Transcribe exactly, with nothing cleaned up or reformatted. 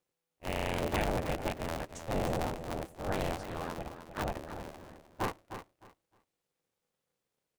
And I would have taken over two or four years, you know, I would have, I would have, but, but,